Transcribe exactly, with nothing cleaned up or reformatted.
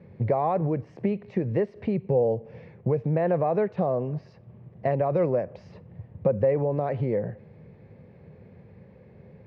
God would speak to this people with men of other tongues and other lips, but they will not hear.